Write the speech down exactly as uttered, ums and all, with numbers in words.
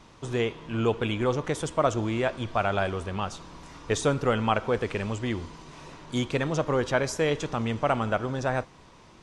de lo peligroso que esto es para su vida y para la de los demás. Esto dentro del marco de Te Queremos Vivo. Y queremos aprovechar este hecho también para mandarle un mensaje a